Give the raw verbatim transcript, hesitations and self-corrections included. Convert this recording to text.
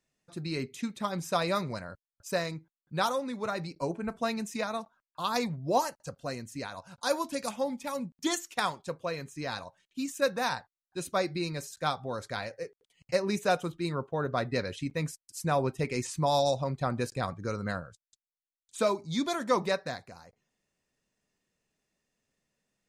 to be a two-time Cy Young winner, saying, not only would I be open to playing in Seattle, I want to play in Seattle. I will take a hometown discount to play in Seattle. He said that despite being a Scott Boras guy. It, at least that's what's being reported by Divish. He thinks Snell would take a small hometown discount to go to the Mariners. So you better go get that guy.